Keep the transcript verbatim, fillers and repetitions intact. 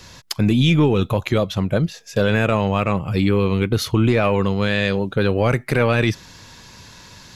அந்த ego will cock you up sometimes. சில நேரம் வரும், ஐயோ இவங்ககிட்ட சொல்லி ஆகணுமே, கொஞ்சம் உரைக்கிற மாதிரி